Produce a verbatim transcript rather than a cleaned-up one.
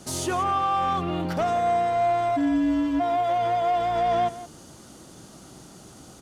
胸口。